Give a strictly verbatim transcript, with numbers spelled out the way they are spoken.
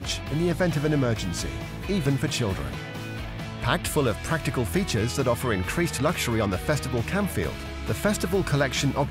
in the event of an emergency, even for children. Packed full of practical features that offer increased luxury on the Festival Campfield, the Festival Collection